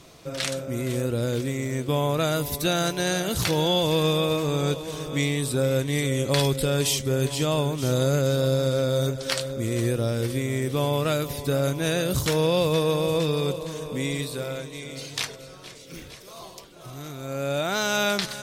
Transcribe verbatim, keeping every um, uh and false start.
میروی با رفتن خود میزنی آتش به جانم، میروی با رفتن خود میزنی